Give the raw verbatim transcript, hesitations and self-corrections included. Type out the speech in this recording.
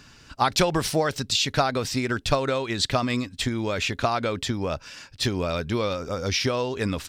October fourth at the Chicago Theater, Toto is coming to uh, Chicago to uh, to uh, do a, a show in the